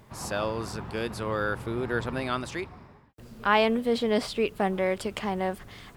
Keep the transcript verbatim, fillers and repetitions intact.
sells goods or food or something on the street? I envision a street vendor to kind of